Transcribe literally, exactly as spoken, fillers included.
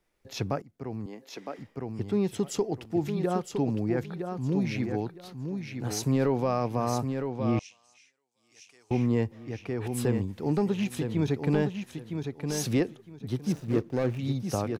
Třeba i pro mě, třeba i pro mě. Je to něco, co odpovídá něco, co tomu, odpovídá jak tomu, můj život, jak můj život nasměrovává, nasměrovává jakého mě, jakého chce mě mít. On tam totiž předtím řekne, předtím řekne svět, děti světla žijí tak,